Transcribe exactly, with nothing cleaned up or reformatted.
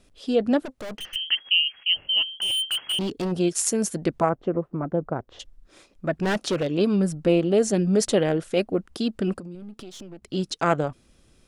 He had never thought he engaged since the departure of Mother Gutch. But naturally, Miss Bayliss and Mister Elphick would keep in communication with each other.